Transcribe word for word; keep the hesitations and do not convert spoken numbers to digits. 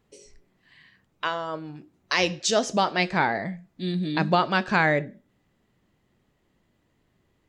Um, I just bought my car. Mm-hmm. I bought my car